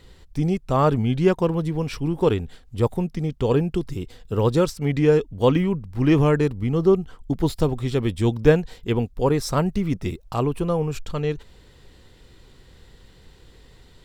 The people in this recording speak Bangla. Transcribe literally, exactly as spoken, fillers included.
তিনি তাঁর মিডিয়া কর্মজীবন শুরু করেন যখন তিনি টরন্টোতে রজার্স মিডিয়ায় বলিউড বুলেভার্ডের বিনোদন উপস্থাপক হিসাবে যোগ দেন এবং পরে সান টিভিতে আলোচনা অনুষ্ঠানের